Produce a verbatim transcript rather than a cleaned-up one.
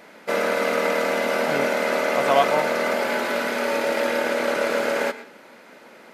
Más abajo.